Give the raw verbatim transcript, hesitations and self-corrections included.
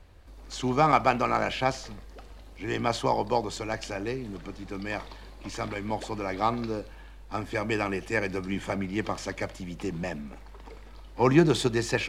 Souvent, abandonnant la chasse, je vais m'asseoir au bord de ce lac salé, une petite mer qui semble un morceau de la grande, enfermé dans les terres et devenu familier par sa captivité même. Au lieu de ce dessèchement,